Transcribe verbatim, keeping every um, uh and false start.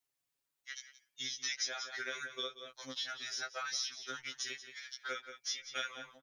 Il déclare que l'album contient des apparitions d'invités, comme Tim Ballon,